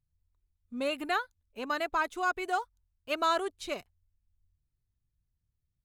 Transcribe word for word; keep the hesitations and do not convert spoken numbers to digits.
મેઘના, એ મને પાછું આપી દો. એ મારું જ છે!